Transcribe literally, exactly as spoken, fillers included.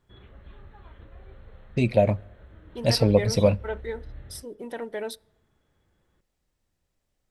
Sí, claro, eso es lo Interrumpieron sus principal. propios, sí, interrumpieron